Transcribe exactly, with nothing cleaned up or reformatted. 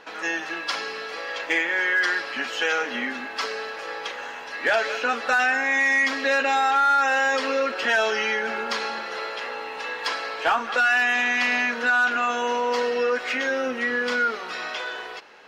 Here to sell you just something that I will tell you, something I know will chill you.